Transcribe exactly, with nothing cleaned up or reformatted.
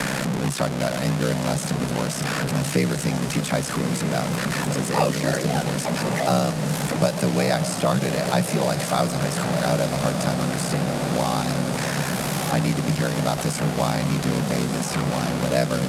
when he's talking about anger and lust and divorce. It's my favorite thing to teach high schoolers about is anger, oh, sure, lust, and divorce. Um, but the way I started it, I feel like if I was a high schooler, I would have a hard time understanding why I need to be hearing about this or why I need to obey this or why whatever.